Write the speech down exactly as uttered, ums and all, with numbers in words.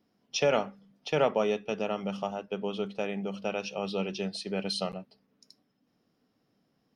چرا؟ چرا باید پدرم بخواهد به بزرگترین دخترش آزار جنسی برساند؟